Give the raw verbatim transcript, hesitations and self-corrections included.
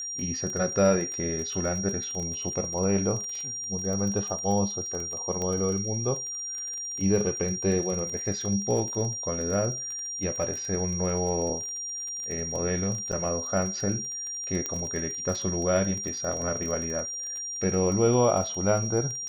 Y se trata de que Zoolander es un supermodelo mundialmente famoso, es el mejor modelo del mundo, y de repente, bueno, envejece un poco con la edad y aparece un nuevo eh, modelo llamado Hansel, que como que le quita su lugar y empieza una rivalidad. Pero luego a Zoolander